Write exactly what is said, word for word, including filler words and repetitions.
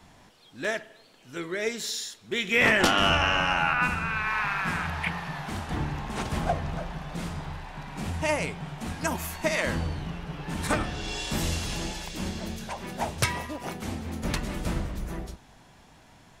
Let the race begin! Hey, no fair!